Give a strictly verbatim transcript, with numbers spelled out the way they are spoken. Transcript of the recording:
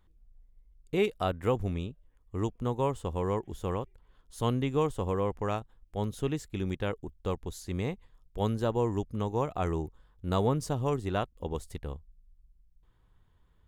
এই আৰ্দ্ৰভূমি ৰূপনগৰ চহৰৰ ওচৰত চণ্ডীগড় চহৰৰ পৰা পঞ্চল্লিশ কিলোমিটাৰ উত্তৰ-পশ্চিমে পঞ্জাৱৰ ৰূপনগৰ আৰু নৱনশ্বাহৰ জিলাত অৱস্থিত।